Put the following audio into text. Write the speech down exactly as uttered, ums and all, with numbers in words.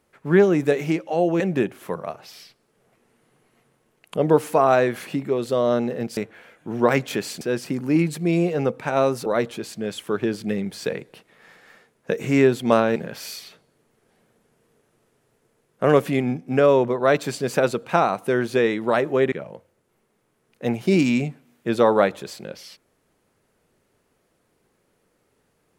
really that he always ended for us. Number five, he goes on and says, righteousness. Says he leads me in the paths of righteousness for his name's sake. That he is my witness. I don't know if you know, but righteousness has a path. There's a right way to go. And he is our righteousness.